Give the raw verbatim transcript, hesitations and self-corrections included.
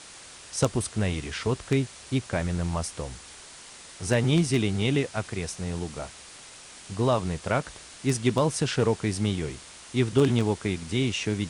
с опускной решеткой и каменным мостом. За ней зеленели окрестные луга. Главный тракт изгибался широкой змеей, и вдоль него кое-где еще виднелись